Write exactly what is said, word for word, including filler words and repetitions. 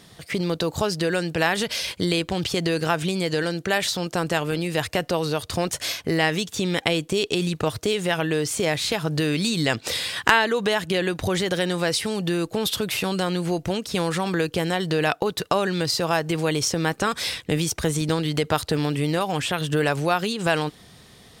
Circuit de motocross de Lonne-Plage. Les pompiers de Gravelines et de Lonne-Plage sont intervenus vers quatorze heures trente. La victime a été héliportée vers le C H R de Lille. À l'Aubergue, le projet de rénovation ou de construction d'un nouveau pont qui enjambe le canal de la Haute-Holme sera dévoilé ce matin. Le vice-président du département du Nord en charge de la voirie, Valentin